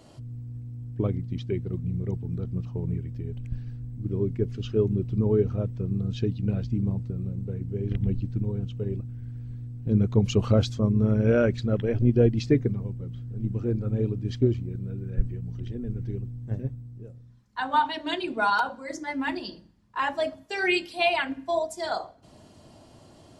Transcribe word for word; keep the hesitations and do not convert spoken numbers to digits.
plak ik die stekker ook niet meer op, omdat het me gewoon irriteert. Ik bedoel, ik heb verschillende toernooien gehad en dan zit je naast iemand en dan ben je bezig met je toernooi aan het spelen. En dan komt zo'n gast van, uh, ja, ik snap echt niet dat je die sticker nog op hebt. En die begint dan een hele discussie en uh, daar heb je helemaal geen zin in natuurlijk. Nee. Ja. I want my money, Rob. Where's my money? I have like thirty K on Full Tilt.